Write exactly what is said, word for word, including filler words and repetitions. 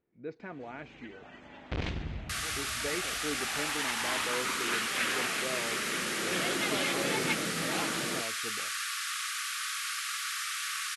this time last year, it was basically depending on Bob Bowlesby and Coach Wells to play college football.